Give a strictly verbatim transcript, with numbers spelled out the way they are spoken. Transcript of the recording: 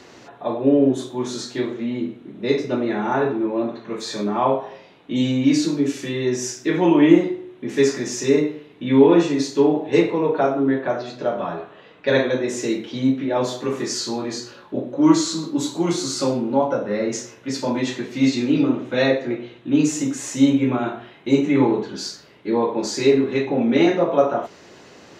alguns cursos que eu vi dentro da minha área, do meu âmbito profissional, e isso me fez evoluir, me fez crescer e hoje estou recolocado no mercado de trabalho. Quero agradecer a equipe, aos professores, o curso, os cursos são nota dez, principalmente que eu fiz de Lean Manufacturing, Lean Six Sigma, entre outros. Eu aconselho, recomendo a plataforma.